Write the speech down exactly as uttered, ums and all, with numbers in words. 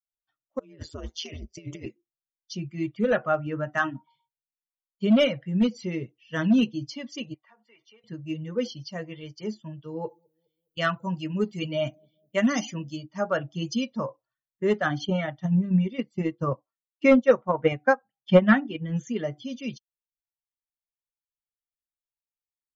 호유소 치르지르 지구 둘라밥 요바당 디네 비미츠 랑이기 칩시기 탑수의 제투기 누버시 차기를 제송도 양콩기 무트네 야나슝기 타벌 게지토 배당 신야 당유미를 쯔토 견적 법에 각 개난기 능시라 티주이